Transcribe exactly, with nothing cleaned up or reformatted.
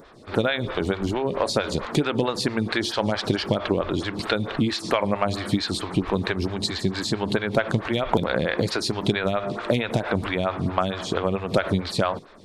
treino, depois vem Lisboa, ou seja, cada balanceamento destes são mais três, quatro horas e, portanto, isso torna mais difícil, sobretudo quando temos muitos incidentes em simultâneo ataque ampliado, esta simultaneidade em ataque ampliado, mais agora no ataque inicial.